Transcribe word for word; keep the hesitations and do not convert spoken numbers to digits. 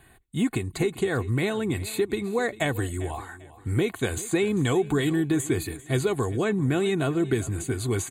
You can take care of mailing and shipping wherever you are. Make the same no-brainer decision as over one million other businesses with